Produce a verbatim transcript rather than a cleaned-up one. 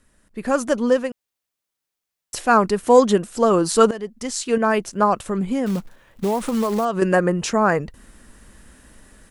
Because that living fount effulgent flows, so that it disunites not from him, nor from the love in them enshrined.